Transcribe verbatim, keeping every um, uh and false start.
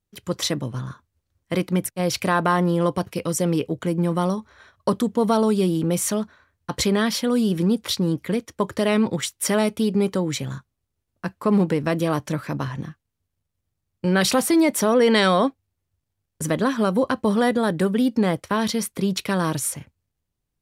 potřebovala. Rytmické škrábání lopatky o zem ji uklidňovalo, otupovalo její mysl a přinášelo jí vnitřní klid, po kterém už celé týdny toužila. A komu by vadila trocha bahna? Našla si něco, Linneo? Zvedla hlavu a pohlédla do vlídné tváře strýčka Larse.